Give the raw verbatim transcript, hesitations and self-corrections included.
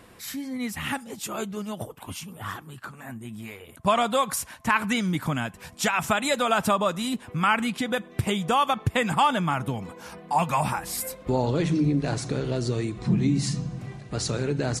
چیزی نیست، همه جای دنیا خودکشی هم میکنن دیگه. پارادوکس تقدیم میکند جعفری دولت‌آبادی، مردی که به پیدا و پنهان مردم آگاه است. واقعش میگیم دستگاه قضایی، پلیس و سایر دست